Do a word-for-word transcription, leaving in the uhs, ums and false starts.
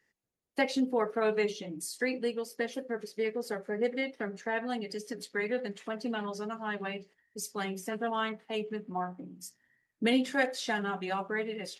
Section four, prohibition. Street legal special purpose vehicles are prohibited from traveling a distance greater than twenty miles on a highway displaying centerline pavement markings. Mini trucks shall not be operated as